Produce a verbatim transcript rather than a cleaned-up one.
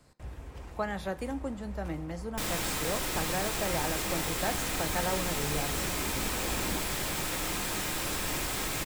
Quan es retiren conjuntament més d'una fracció, caldrà detallar les quantitats per cada una d'elles.